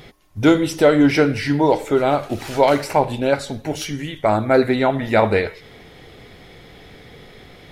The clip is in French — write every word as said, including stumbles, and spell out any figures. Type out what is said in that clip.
Deux mystérieux jeunes jumeaux orphelins aux pouvoirs extraordinaires sont poursuivis par un malveillant milliardaire.